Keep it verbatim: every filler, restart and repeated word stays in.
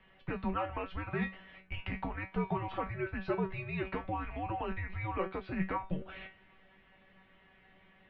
peatonal más verde y que conecta con los jardines de Sabatini, el campo del Mono, Madrid Río, la casa de campo.